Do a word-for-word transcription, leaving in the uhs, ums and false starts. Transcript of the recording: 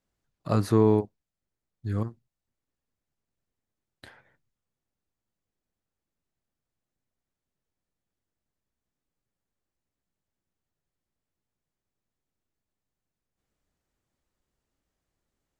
Also, ja.